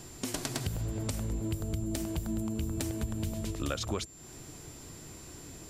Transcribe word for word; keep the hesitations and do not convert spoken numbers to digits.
Les qüestions